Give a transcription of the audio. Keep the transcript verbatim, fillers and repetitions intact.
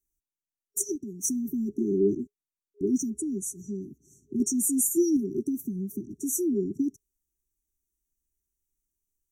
这本沙发对我，我想这个时候，我其实是有一个方法，就是我会